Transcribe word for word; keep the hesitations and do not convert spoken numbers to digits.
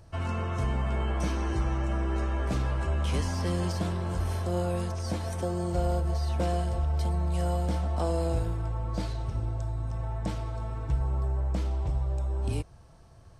Kisses on the foreheads if the love is wrapped in your arms.